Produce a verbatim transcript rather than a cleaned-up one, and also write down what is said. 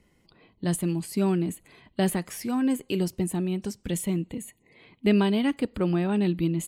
las emociones, las acciones y los pensamientos presentes, de manera que promuevan el bienestar